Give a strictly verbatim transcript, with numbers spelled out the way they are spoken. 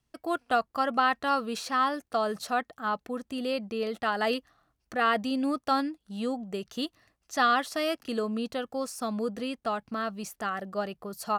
को टक्करबाट विशाल तलछट आपूर्तिले डेल्टालाई प्रादिनुतन युगदेखि चार सय किलोमिटरको समुद्री तटमा विस्तार गरेको छ।